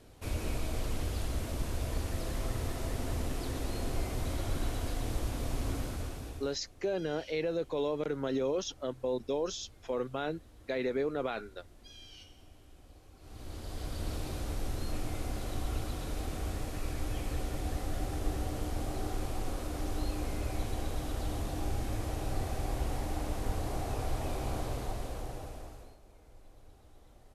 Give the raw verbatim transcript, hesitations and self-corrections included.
L'esquena era de color vermellós amb el dors formant gairebé una banda.